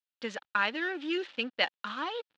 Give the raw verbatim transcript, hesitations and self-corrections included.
Does either of you think that I